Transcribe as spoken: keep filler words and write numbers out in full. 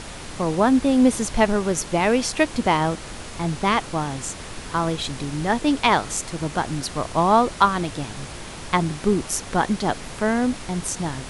For one thing Missus Pepper was very strict about, and that was Polly should do nothing else till the buttons were all on again, and the boots buttoned up firm and snug.